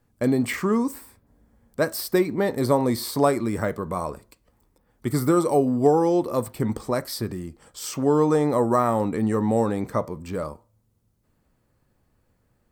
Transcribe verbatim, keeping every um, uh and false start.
And in truth, that statement is only slightly hyperbolic, because there's a world of complexity swirling around in your morning cup of joe.